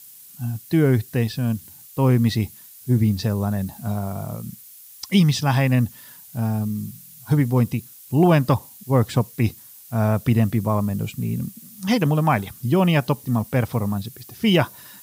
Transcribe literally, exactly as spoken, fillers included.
työyhteisöön toimisi hyvin sellainen ää, ihmisläheinen ää, hyvinvointiluento, workshoppi, ää, pidempi valmennus, niin heitä mulle mailia. joni at optimal performance piste fi ja